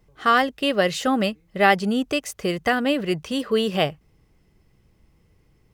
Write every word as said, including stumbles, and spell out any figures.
हाल के वर्षों में राजनीतिक स्थिरता में वृद्धि हुई है।